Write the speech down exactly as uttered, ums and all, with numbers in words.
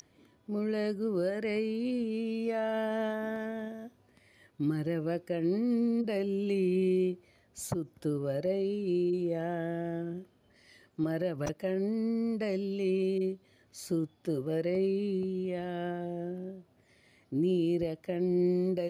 ಮುಳಗುವರಯ್ಯ ಮರವ ಕಂಡಲ್ಲಿ ಸುತ್ತುವರಯ್ಯ ಮರವ ಕಂಡಲ್ಲಿ ಸುತ್ತುವರಯ್ಯ ನೀರ ಕಂಡಲ್ಲಿ